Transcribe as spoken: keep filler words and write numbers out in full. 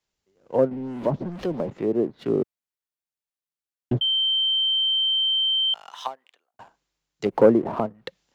On Vasantham, my favorite show, uh, Hunt. They call it Hunt.